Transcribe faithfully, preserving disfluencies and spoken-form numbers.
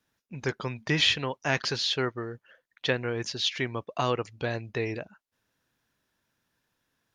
The conditional access server generates a stream of out-of-band data.